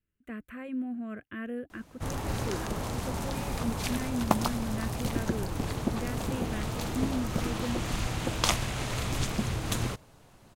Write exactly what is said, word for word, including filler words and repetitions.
दाथाय महर आरो आखुथायफोरखौ थख'यै दिन्थिनाय नुनो मोनाखैब्लाबो गासै बाजेटनि नुथायजों